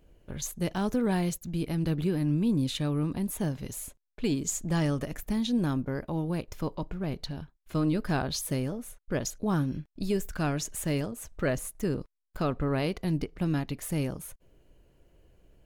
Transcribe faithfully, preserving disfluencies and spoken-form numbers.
The authorized B M W and Mini showroom and service. Please dial the extension number or wait for operator. For new cars sales, press one. Used cars sales, press two. Corporate and diplomatic sales,